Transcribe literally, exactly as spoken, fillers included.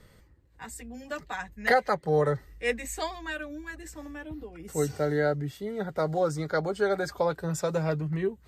a segunda parte, né? Catapora. Edição número um, edição número dois. Foi, tá ali a bichinha, já tá boazinha. Acabou de chegar da escola cansada, já dormiu.